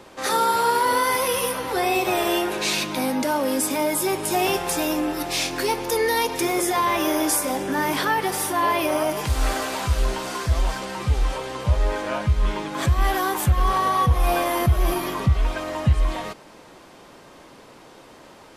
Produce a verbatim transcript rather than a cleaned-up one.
I'm waiting and always hesitating. Kryptonite desires set my heart afire. Heart on fire.